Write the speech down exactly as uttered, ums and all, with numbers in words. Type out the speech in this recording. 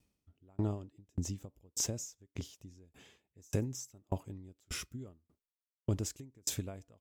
langer und intensiver Prozess, wirklich diese Essenz dann auch in mir zu spüren. Und das klingt jetzt vielleicht auch